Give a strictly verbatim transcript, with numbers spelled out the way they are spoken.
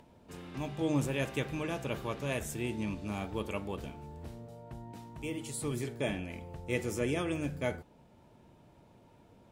но полной зарядки аккумулятора хватает в среднем на год работы. Перед часов зеркальный. Это заявлено как